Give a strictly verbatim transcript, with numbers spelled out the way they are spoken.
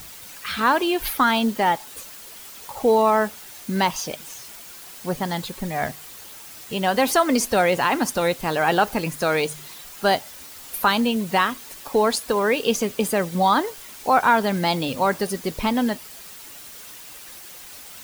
how do you find that core message with an entrepreneur? You know, there's so many stories. I'm a storyteller. I love telling stories, but finding that core story, is it, is there one, or are there many, or does it depend on the